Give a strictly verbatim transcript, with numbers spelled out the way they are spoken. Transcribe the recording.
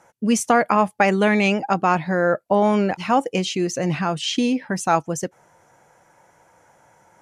We start off by learning about her own health issues and how she herself was